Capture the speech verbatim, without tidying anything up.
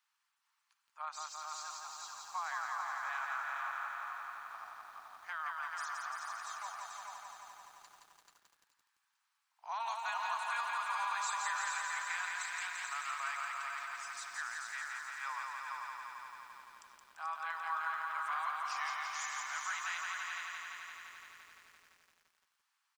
Thus, fire and paramedics all of them were filled with the Holy Spirit and began to speak in other languages as the Spirit gave them ability. Now there were devout Jews from every nation